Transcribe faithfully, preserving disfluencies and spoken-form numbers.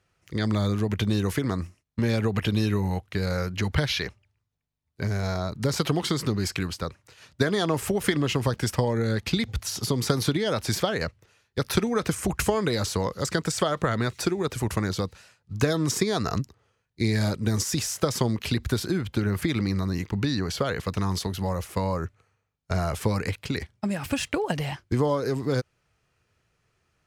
Den gamla Robert De Niro-filmen med Robert De Niro och eh, Joe Pesci. Eh, där sätter de också en snubbe i skruvstäd. Den är en av få filmer som faktiskt har eh, klippts som censurerats i Sverige. Jag tror att det fortfarande är så. Jag ska inte svära på det här, men jag tror att det fortfarande är så att den scenen är den sista som klipptes ut ur en film innan den gick på bio i Sverige, för att den ansågs vara för, eh, för äcklig. Ja, men jag förstår det. Vi var... Eh,